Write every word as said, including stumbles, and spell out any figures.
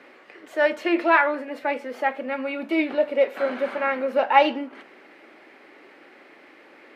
So two collaterals in the space of a second, then we do look at it from different angles. But Aiden